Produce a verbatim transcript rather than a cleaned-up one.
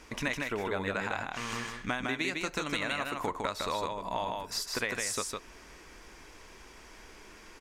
knäckfrågan i det här. Men, Men vi vet att telomererna förkortas av, av stress.